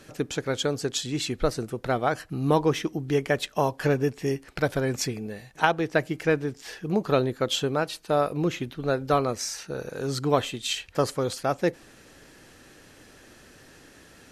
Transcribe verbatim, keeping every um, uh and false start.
przekraczające trzydzieści procent w uprawach mogą się ubiegać o kredyty preferencyjne. Aby taki kredyt mógł rolnik otrzymać, to musi tu do nas zgłosić to swoją stratę.